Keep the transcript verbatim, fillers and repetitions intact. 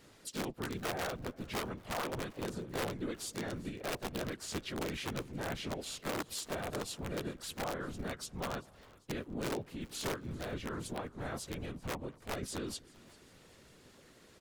Still pretty bad that the German parliament isn't going to extend the epidemic situation of national scope status when it expires next month. It will keep certain measures like masking in public places